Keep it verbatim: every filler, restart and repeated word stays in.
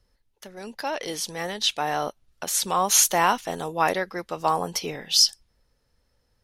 The Rumka is managed by a, a small staff and a wider group of volunteers.